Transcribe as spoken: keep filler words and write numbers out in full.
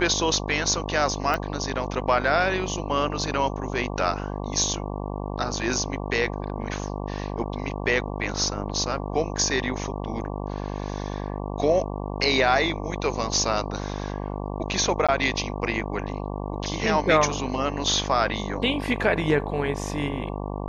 pessoas pensam que as máquinas irão trabalhar e os humanos irão aproveitar. Isso às vezes me pega, me, eu me pego pensando, sabe? Como que seria o futuro com A I muito avançada? O que sobraria de emprego ali? O que realmente então, os humanos fariam? Quem ficaria com esse